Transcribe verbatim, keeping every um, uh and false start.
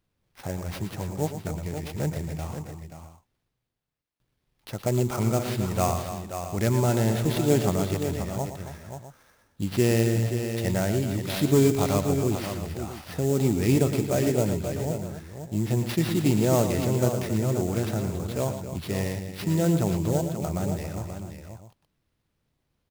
사연과 신청곡 남겨주시면 됩니다. 작가님 반갑습니다. 오랜만에 소식을 전하게 되네요. 이제 제 나이 육십을 바라보고 있습니다. 세월이 왜 이렇게 빨리 가는가요? 인생 칠십이면 예전 같으면 오래 사는 거죠. 이제 십 년 정도 남았네요.